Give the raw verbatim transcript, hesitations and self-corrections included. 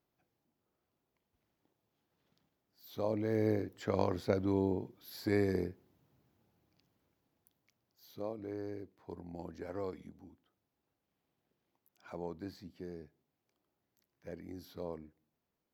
سال چهارصد و سه سال پرماجرایی بود. حوادثی که در این سال